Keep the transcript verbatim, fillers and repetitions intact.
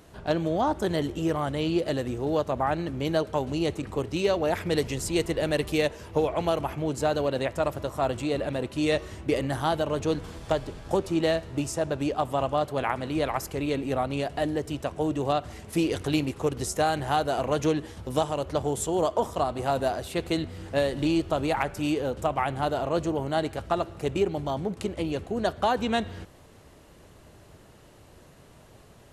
المواطن الإيراني الذي هو طبعا من القومية الكردية ويحمل الجنسية الأمريكية هو عمر محمود زادة، والذي اعترفت الخارجية الأمريكية بأن هذا الرجل قد قتل بسبب الضربات والعملية العسكرية الإيرانية التي تقودها في إقليم كردستان. هذا الرجل ظهرت له صورة أخرى بهذا الشكل لطبيعة طبعا هذا الرجل، وهنالك قلق كبير مما ممكن أن يكون قادما